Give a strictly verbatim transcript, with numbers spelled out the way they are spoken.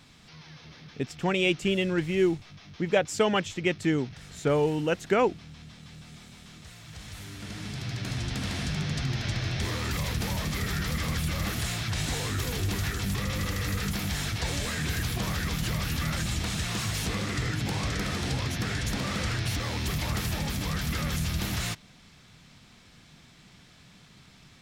It's twenty eighteen in review. We've got so much to get to, so let's go.